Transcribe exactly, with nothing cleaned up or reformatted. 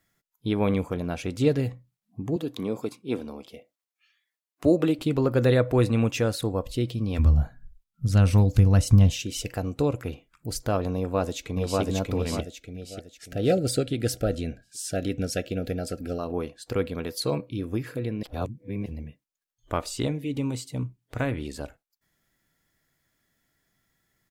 Его нюхали наши деды, будут нюхать и внуки. Публики благодаря позднему часу в аптеке не было. За желтой лоснящейся конторкой, уставленной вазочками и вазочками, стоял высокий господин с солидно закинутой назад головой, строгим лицом и выхоленными, по всем видимостям, провизор.